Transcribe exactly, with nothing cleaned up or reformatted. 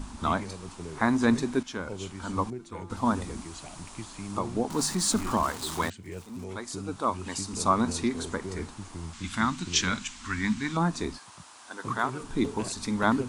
night, Hans entered the church and locked the door behind him. But what was his surprise when, in place of the darkness and silence he expected, he found the church brilliantly lighted, and a crowd of people sitting round a